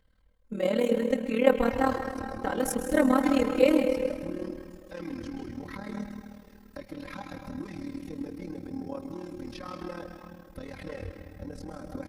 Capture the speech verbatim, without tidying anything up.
மேலே இருந்து கீழே பார்த்தா தலை சுத்துற மாதிரி இருக்கே. امن جمهوري محايد لكن الحق الوهي اللي كان ما بيننا بين مواطنين بين شعبنا طيحناه. انا سمعت